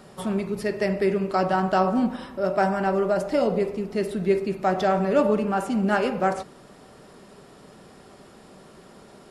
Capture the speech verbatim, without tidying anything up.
Միգուցե տեմպերում կա դանդաղում պայմանավորված թե օբյեկտիվ, թե սուբյեկտիվ պատճառներով, որի մասին նաև բարձր